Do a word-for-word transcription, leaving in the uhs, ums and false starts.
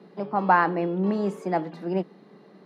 ni kwamba amemiss na vitu vingine.